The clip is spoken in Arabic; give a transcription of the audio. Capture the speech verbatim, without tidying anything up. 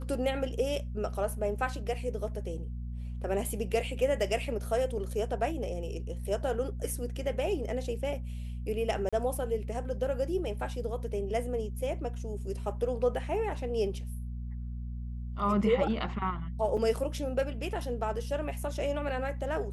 دكتور نعمل ايه؟ ما خلاص ما ينفعش الجرح يتغطى تاني. طب انا هسيب الجرح كده؟ ده جرح متخيط والخياطه باينه، يعني الخياطه لون اسود كده باين انا شايفاه. يقول لي لا، ما دام وصل للالتهاب للدرجه دي ما ينفعش يتغطى تاني، لازم يتساب مكشوف ويتحط له مضاد حيوي عشان ينشف. اه، دي هو حقيقة فعلا. اه، وما يخرجش من باب البيت عشان بعد الشر ما يحصلش اي نوع من انواع التلوث.